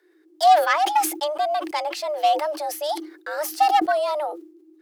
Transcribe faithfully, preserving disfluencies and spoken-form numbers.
ఈ wireless internet connection వేగం చూసి ఆశ్చర్యపోయాను.